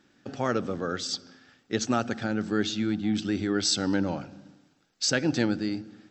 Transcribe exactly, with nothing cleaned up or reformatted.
a part of a verse, it's not the kind of verse you would usually hear a sermon on. Second Timothy